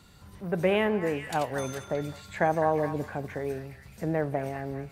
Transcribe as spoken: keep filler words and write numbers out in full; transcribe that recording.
The band is outrageous. They just travel all over the country in their van.